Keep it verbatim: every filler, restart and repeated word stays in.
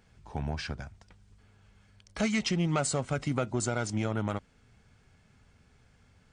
کمو شدند. طی چنین مسافتی و گذر از میان من